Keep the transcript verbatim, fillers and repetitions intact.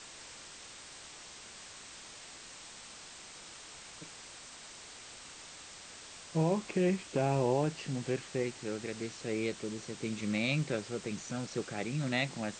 Ok, tá ótimo, perfeito. Eu agradeço aí a todo esse atendimento, a sua atenção, o seu carinho, né, com essa